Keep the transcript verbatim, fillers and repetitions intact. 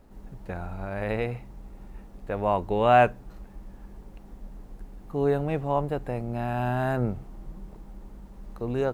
จะจะบอกกูว่ากูยังไม่พร้อมจะแต่งงานกูเลือก